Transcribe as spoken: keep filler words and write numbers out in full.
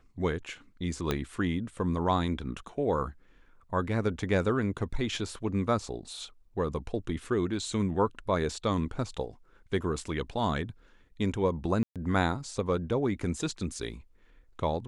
which, easily freed from the rind and core, are gathered together in capacious wooden vessels, where the pulpy fruit is soon worked by a stone pestle, vigorously applied, into a blended mass of a doughy consistency, called